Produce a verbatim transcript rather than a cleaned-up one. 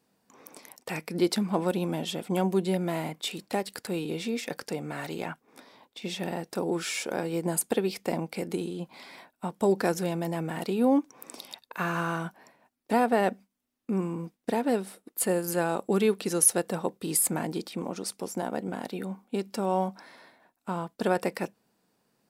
tak deťom hovoríme, že v ňom budeme čítať, kto je Ježiš a kto je Mária. Čiže to už jedna z prvých tém, kedy poukazujeme na Máriu. A práve, práve cez úryvky zo Svätého písma deti môžu spoznávať Máriu. Je to prvá taká